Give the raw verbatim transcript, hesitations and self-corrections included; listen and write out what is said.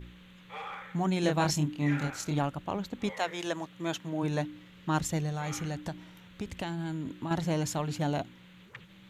monille varsinkin tietysti jalkapallosta pitäville, mutta myös muille marseillelaisille, että pitkäänhän Marseillessa oli siellä